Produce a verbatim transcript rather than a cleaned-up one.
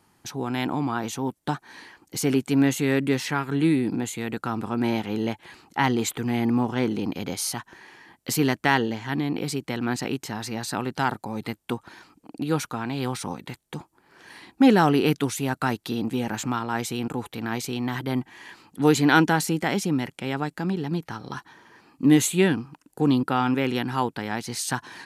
huoneen omaisuutta, selitti Monsieur de Charlus Monsieur de Cambromerelle ällistyneen Morellin edessä, sillä tälle hänen esitelmänsä itse asiassa oli tarkoitettu, joskaan ei osoitettu. Meillä oli etusia kaikkiin vierasmaalaisiin ruhtinaisiin nähden. Voisin antaa siitä esimerkkejä vaikka millä mitalla. Monsieur, kuninkaan veljen hautajaisissa,